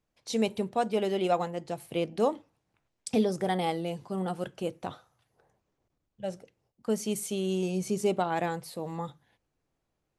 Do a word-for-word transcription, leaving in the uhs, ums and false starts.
Ci metti un po' di olio d'oliva quando è già freddo e lo sgranelli con una forchetta. Lo sg- Così si, si separa, insomma.